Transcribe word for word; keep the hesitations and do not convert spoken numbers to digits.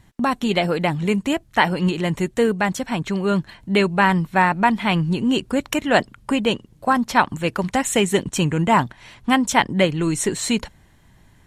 Ba kỳ đại hội Đảng liên tiếp tại hội nghị lần thứ tư Ban Chấp hành Trung ương đều bàn và ban hành những nghị quyết kết luận, quy định quan trọng về công tác xây dựng chỉnh đốn Đảng, ngăn chặn đẩy lùi sự suy thoái